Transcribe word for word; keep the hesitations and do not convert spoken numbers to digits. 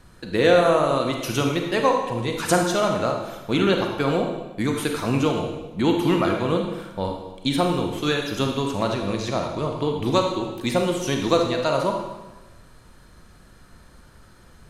내야 및 주전 및 백업 경쟁이 가장 치열합니다. 뭐 일 루에 박병호, 유격수의 강정호 요 둘 말고는 어, 이, 삼 루 수의 주전도 정하지 명해지지가 않았고요. 또 누가 또 이, 삼 루 수준이 누가 되냐에 따라서